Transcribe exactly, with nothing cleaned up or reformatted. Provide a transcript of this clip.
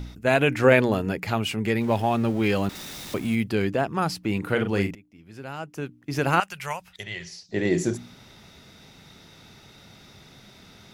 That adrenaline that comes from getting behind the wheel and what you do, that must be incredibly addictive. Is it hard to, is it hard to drop? It is. It is. It's